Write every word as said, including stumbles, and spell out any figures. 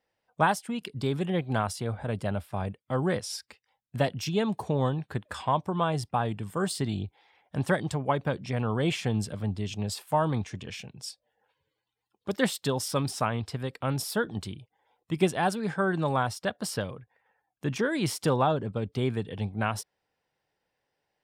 Last week, David and Ignacio had identified a risk that G M corn could compromise biodiversity and threaten to wipe out generations of indigenous farming traditions. But there's still some scientific uncertainty, because as we heard in the last episode, the jury is still out about David and Ignacio.